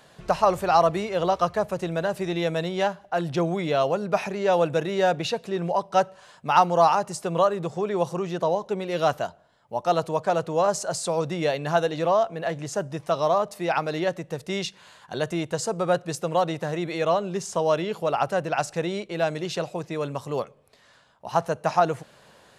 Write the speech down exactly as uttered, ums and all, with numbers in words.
التحالف العربي إغلاق كافة المنافذ اليمنية الجوية والبحرية والبرية بشكل مؤقت مع مراعاة استمرار دخول وخروج طواقم الإغاثة. وقالت وكالة واس السعودية إن هذا الإجراء من أجل سد الثغرات في عمليات التفتيش التي تسببت باستمرار تهريب إيران للصواريخ والعتاد العسكري إلى ميليشيا الحوثي والمخلوع. وحث التحالف